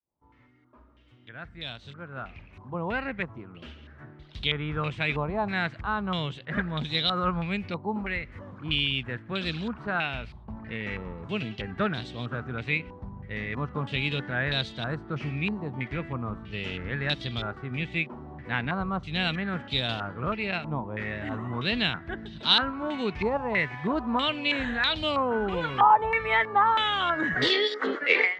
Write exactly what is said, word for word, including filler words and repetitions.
Gracias, es verdad. Bueno, voy a repetirlo. Queridos aigorianas, anos, hemos llegado al momento cumbre y después de muchas, eh, bueno, intentonas, vamos a decirlo así, eh, hemos conseguido traer hasta estos humildes micrófonos de L H Magazine Music a nada más y nada menos que a Gloria, no, eh, Almudena, Almu Gutiérrez. Good morning, Almu. Good morning, Vietnam.